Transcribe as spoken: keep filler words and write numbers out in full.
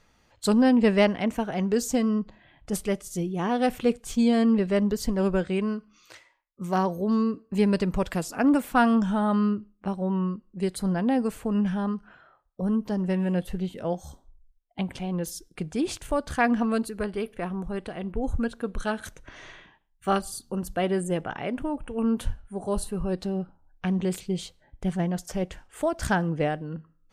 sondern wir werden einfach ein bisschen das letzte Jahr reflektieren. Wir werden ein bisschen darüber reden, warum wir mit dem Podcast angefangen haben, warum wir zueinander gefunden haben. Und dann werden wir natürlich auch ein kleines Gedicht vortragen, haben wir uns überlegt. Wir haben heute ein Buch mitgebracht, was uns beide sehr beeindruckt und woraus wir heute anlässlich der Weihnachtszeit vortragen werden.